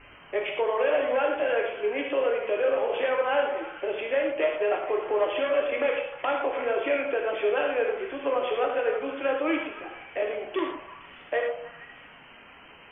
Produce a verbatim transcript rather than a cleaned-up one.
ex coronel ayudante del exministro del Interior José Abraham, presidente de las corporaciones CIMEX, Banco Financiero Internacional y del Instituto Nacional de la Industria Turística, el INTUR.